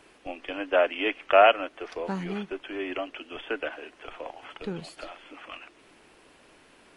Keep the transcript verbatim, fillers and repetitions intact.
ممکنه در یک قرن اتفاق بیفته، توی ایران تو دو سه دهه اتفاق افتاده متاسفانه.